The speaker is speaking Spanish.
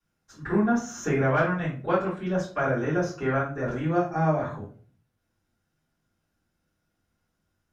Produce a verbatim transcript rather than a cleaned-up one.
runas se grabaron en cuatro filas paralelas que van de arriba a abajo.